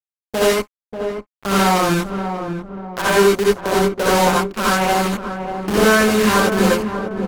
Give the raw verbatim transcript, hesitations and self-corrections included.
Um, I was just so, so I'm kind of learning how to